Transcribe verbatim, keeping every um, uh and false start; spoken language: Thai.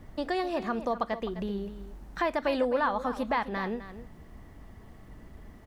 นี่ก็ยังเห็นทำตัวปกติดีใครจะไปรู้ล่ะว่าเขาคิดแบบนั้น